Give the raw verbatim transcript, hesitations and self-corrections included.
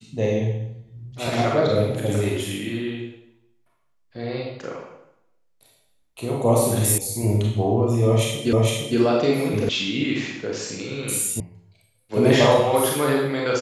Ideia. Acho uma É, ideia fazer isso. dividir. É, então. Que eu gosto disso, Aí, assim, muito boas e eu acho que, e, eu acho que e lá tem muita típica, assim. Sim. Vou foi deixar legal. uma última recomendação